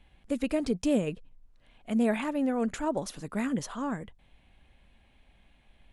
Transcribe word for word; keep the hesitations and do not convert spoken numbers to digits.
They've begun to dig, and they are having their own troubles, for the ground is hard.